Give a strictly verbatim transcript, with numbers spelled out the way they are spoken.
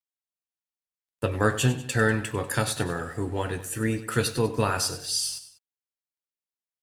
The merchant turned to a customer who wanted three crystal glasses.